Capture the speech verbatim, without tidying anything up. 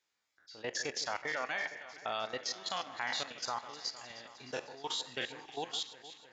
So let's get started on it. Uh, let's do some hands-on examples uh, in the course, in the new course.